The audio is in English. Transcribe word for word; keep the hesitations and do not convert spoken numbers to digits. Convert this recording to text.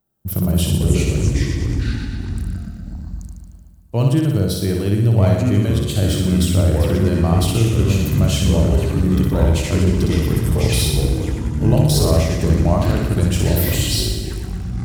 Information Brief. Bond University are leading the way in film education in Australia through their Master of Film Information Knowledge and Integrated Student Delivery course, alongside the White Hat Credential Office.